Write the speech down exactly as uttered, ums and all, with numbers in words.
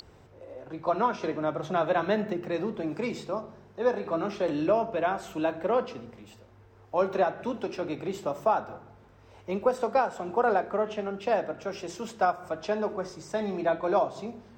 eh, riconoscere che una persona ha veramente creduto in Cristo deve riconoscere l'opera sulla croce di Cristo, oltre a tutto ciò che Cristo ha fatto. E in questo caso ancora la croce non c'è, perciò Gesù sta facendo questi segni miracolosi